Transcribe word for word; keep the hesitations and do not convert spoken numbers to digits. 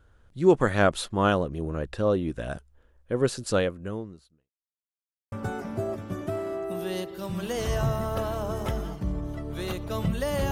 You will perhaps smile at me when I tell you that, ever since I have known this man.